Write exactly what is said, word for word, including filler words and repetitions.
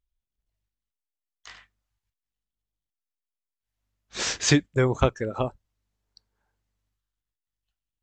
Sí, de un hacker, ajá.